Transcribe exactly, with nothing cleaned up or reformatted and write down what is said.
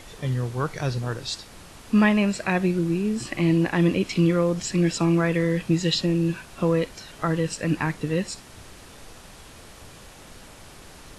and your work as an artist. My name's Abby Louise, and I'm an eighteen-year-old singer-songwriter, musician, poet, artist, and activist.